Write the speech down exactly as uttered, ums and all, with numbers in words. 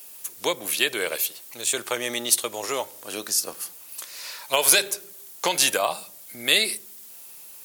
Boisbouvier de R F I. Monsieur le Premier ministre, bonjour. Bonjour Christophe. Alors vous êtes candidat, mais